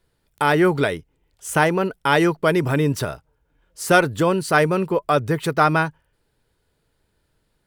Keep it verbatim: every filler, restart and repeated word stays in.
आयोगलाई साइमन आयोग पनि भनिन्छ, सर जोन साइमनको अध्यक्षतामा